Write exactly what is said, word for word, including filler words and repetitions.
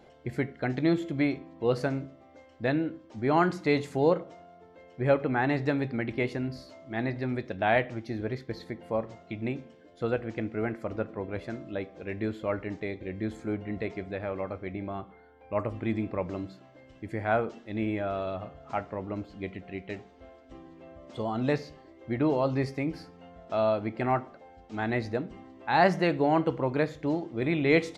If it continues to be worsen, then beyond stage four, we have to manage them with medications, manage them with a diet which is very specific for kidney, so that we can prevent further progression, like reduce salt intake, reduce fluid intake if they have a lot of edema, lot of breathing problems. If you have any uh, heart problems, get it treated. So unless we do all these things, uh, we cannot manage them. As they go on to progress to very late